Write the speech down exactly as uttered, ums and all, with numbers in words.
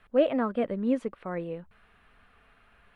Wait and I'll get the music for you.